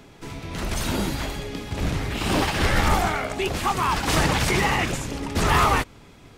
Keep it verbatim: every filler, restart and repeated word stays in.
Become a flesh!